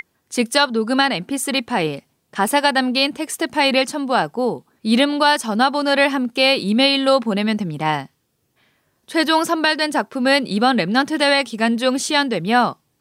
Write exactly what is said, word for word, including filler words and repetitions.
직접 녹음한 엠피쓰리 파일, 가사가 담긴 텍스트 파일을 첨부하고 이름과 전화번호를 함께 이메일로 보내면 됩니다. 최종 선발된 작품은 이번 랩넌트 대회 기간 중 시연되며